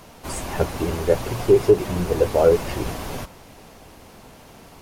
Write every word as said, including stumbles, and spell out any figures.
have been replicated in the laboratory.